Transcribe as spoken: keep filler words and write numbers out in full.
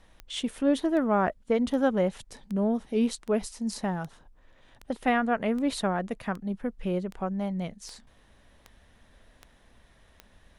She flew to the right, then to the left, north, east, west, and south, but found on every side the company prepared upon their nets.